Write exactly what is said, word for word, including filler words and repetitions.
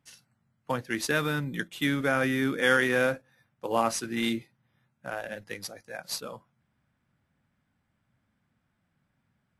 point three seven, your Q value, area, velocity, uh, and things like that. So